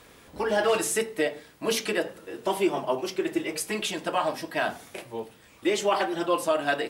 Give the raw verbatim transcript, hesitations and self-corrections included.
كل هدول الستة مشكلة طفيهم أو مشكلة الإكستنكشن تبعهم شو كان؟ ليش واحد من هدول صار هذا